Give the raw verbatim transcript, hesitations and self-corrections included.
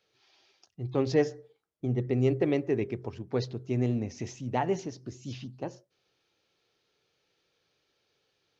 Entonces, independientemente de que, por supuesto, tienen necesidades específicas,